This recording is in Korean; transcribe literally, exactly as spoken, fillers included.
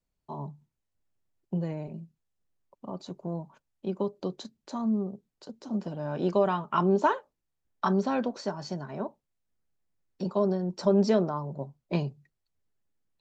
어, 네. 그래가지고 이것도 추천, 추천드려요. 이거랑 암살? 암살도 혹시 아시나요? 이거는 전지현 나온 거. 네.